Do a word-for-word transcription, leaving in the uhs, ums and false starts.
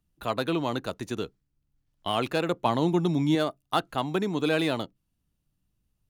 കടകളുമാണ് കത്തിച്ചത്. ആൾക്കാരുടെ പണവും കൊണ്ട് മുങ്ങിയ ആ കമ്പനി മുതലാളിയാണ്.